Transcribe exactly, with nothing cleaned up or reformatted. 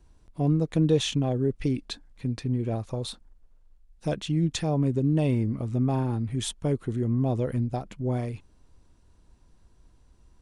"On the condition, I repeat," continued Athos, "that you tell me the name of the man who spoke of your mother in that way."